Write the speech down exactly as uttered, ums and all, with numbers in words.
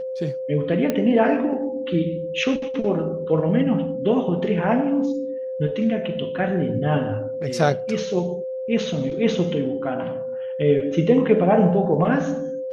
Sí. Me gustaría tener algo que yo por, por lo menos dos o tres años no tenga que tocarle nada. Eh, Exacto. eso, eso, eso estoy buscando. Eh, si tengo que pagar un poco más,